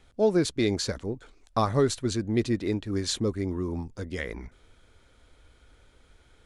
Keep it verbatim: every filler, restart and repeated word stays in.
All this being settled, our host was admitted into his smoking room again.